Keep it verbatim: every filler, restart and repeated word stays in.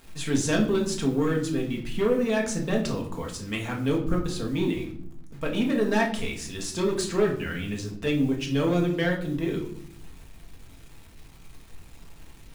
This resemblance to words may be purely accidental, of course, and may have no purpose or meaning, but even in that case, it is still extraordinary and is a thing which no other bear can do.